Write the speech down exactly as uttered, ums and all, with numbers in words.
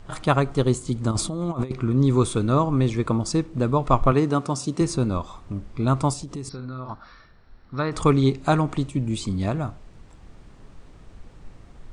caractéristiques d'un son avec le niveau sonore, mais je vais commencer d'abord par parler d'intensité sonore. Donc, l'intensité sonore va être liée à l'amplitude du signal.